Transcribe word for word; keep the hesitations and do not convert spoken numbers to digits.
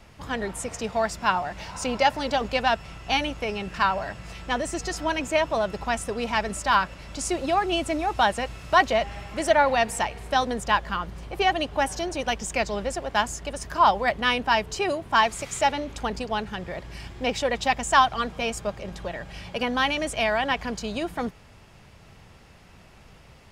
one hundred sixty horsepower, so you definitely don't give up anything in power. Now this is just one example of the Quest that we have in stock. To suit your needs and your budget, budget, visit our website, feldmans dot com. If you have any questions or you'd like to schedule a visit with us, give us a call. We're at nine five two, five six seven, two one zero zero. Make sure to check us out on Facebook and Twitter. Again, my name is Erin. I come to you from